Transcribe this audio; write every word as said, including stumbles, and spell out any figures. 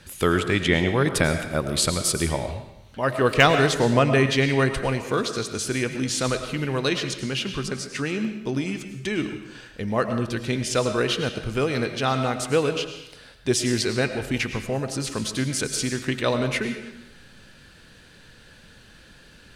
Thursday, January tenth at Lee Summit City Hall. Mark your calendars for Monday, January twenty-first, as the City of Lee Summit Human Relations Commission presents Dream, Believe, Do, a Martin Luther King celebration at the Pavilion at John Knox Village. This year's event will feature performances from students at Cedar Creek Elementary,